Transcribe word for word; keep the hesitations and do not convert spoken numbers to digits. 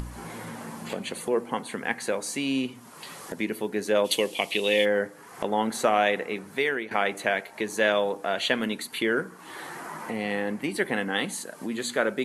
A bunch of floor pumps from X L C, a beautiful Gazelle Tour Populaire, alongside a very high-tech Gazelle uh, Chamonix Pure. And these are kind of nice. We just got a big